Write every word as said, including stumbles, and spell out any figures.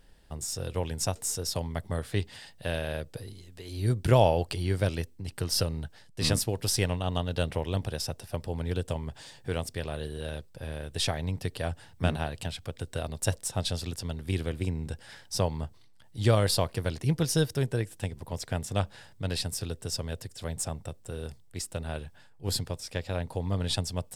Hans rollinsats som McMurphy eh, är ju bra och är ju väldigt Nicholson. Det känns mm. svårt att se någon annan i den rollen på det sättet. För han påminner ju lite om hur han spelar i eh, The Shining tycker jag. Men mm. här kanske på ett lite annat sätt. Han känns lite som en virvelvind som gör saker väldigt impulsivt och inte riktigt tänker på konsekvenserna. Men det känns ju lite som, jag tyckte det var intressant att eh, visst den här osympatiska karaktären kommer, men det känns som att